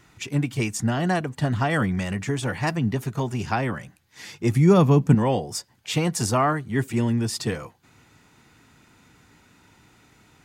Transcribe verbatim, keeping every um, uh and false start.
which indicates nine out of ten hiring managers are having difficulty hiring. If you have open roles, chances are you're feeling this too.